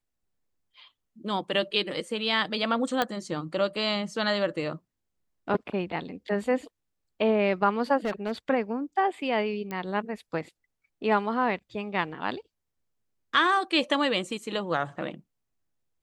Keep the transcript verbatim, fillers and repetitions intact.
No, pero que sería, me llama mucho la atención. Creo que suena divertido. Ok, dale. Entonces, eh, vamos a hacernos preguntas y adivinar la respuesta. Y vamos a ver quién gana, ¿vale? Ah, ok, está muy bien. Sí, sí lo he jugado, está bien.